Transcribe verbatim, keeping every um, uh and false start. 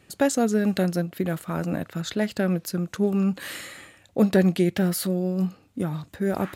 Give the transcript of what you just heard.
besser sind, dann sind wieder Phasen etwas schlechter mit Symptomen und dann geht das so ja peu à